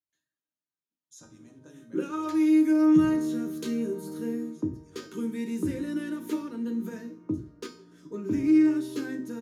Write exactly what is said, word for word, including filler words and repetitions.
Blaue Gemeinschaft, die uns trägt, grün wie die Seele in einer fordernden Welt und lila scheint das